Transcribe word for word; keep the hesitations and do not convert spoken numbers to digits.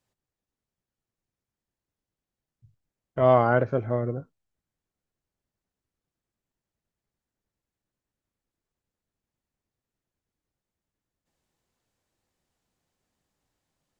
اه، عارف الحوار ده.